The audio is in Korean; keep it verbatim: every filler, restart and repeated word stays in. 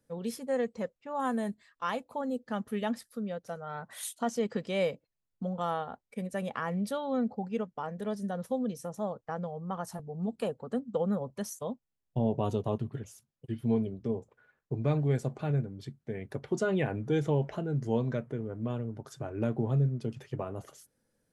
우리 시대를 대표하는 아이코닉한 불량식품이었잖아. 사실 그게 뭔가 굉장히 안 좋은 고기로 만들어진다는 소문이 있어서 나는 엄마가 잘 못 먹게 했거든? 너는 어땠어? 어, 맞아. 나도 그랬어. 우리 부모님도 문방구에서 파는 음식들, 그러니까 포장이 안 돼서 파는 무언가들은 웬만하면 먹지 말라고 하는 적이 되게 많았었어.